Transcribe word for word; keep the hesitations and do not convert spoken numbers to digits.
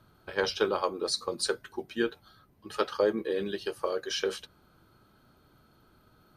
Hersteller haben das Konzept kopiert und vertreiben ähnliche Fahrgeschäfte.